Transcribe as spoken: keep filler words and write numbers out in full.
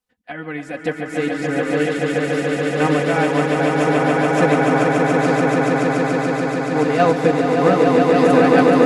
Everybody's at different stages of their relationship. I'm a guy sitting well, the elephant in the room is that I have to